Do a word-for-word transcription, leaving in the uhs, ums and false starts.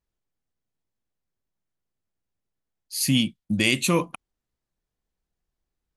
Sí, de hecho,